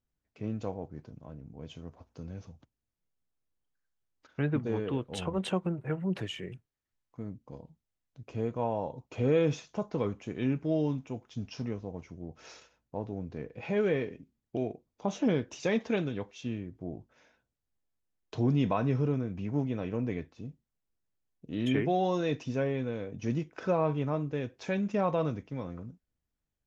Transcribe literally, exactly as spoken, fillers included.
개인 작업이든 아니면 뭐 외주를 받든 해서. 그런데 뭐 근데 또 어 차근차근 해보면 되지. 그러니까 걔가 걔 스타트가 요즘 일본 쪽 진출이어서 가지고 나도 근데 해외 뭐 사실 디자인 트렌드는 역시 뭐 돈이 많이 흐르는 미국이나 이런 데겠지. 그치? 일본의 디자인은 유니크하긴 한데 트렌디하다는 느낌은 아니거든.